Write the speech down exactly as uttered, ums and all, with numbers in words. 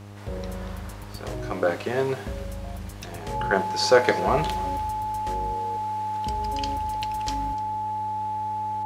So I'll come back in and crimp the second one.